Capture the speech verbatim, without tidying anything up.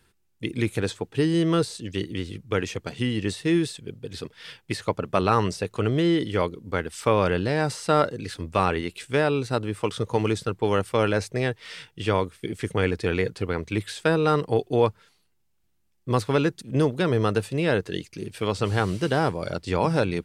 Vi lyckades få primus, vi, vi började köpa hyreshus, vi, liksom, vi skapade balansekonomi, jag började föreläsa, liksom varje kväll så hade vi folk som kom och lyssnade på våra föreläsningar. Jag fick möjlighet att göra program till Lyxfällan och, och man ska vara väldigt noga med hur man definierar ett rikt liv. För vad som hände där var ju att jag höll ju